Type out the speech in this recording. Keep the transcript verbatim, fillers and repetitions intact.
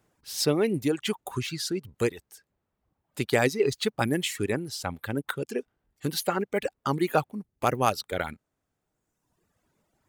سٲنۍ دل چھ خوشی سۭتۍ بٔرتھ تکیاز أسۍ چھ پننین شرین سمکھنہٕ خٲطرٕ ہندوستان پیٹھٕ امریکہ کن پرواز کران۔